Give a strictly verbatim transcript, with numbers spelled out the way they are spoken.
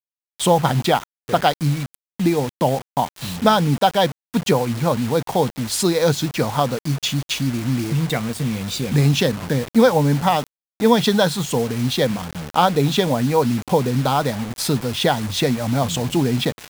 收盘价大概一六多哦，那你大概不久以后你会扣抵四月二十九号的一七七零零。您讲的是年线，年线对，因为我们怕，因为现在是守年线嘛，啊，年线完以后你破连打两次的下影线有没有守住年线？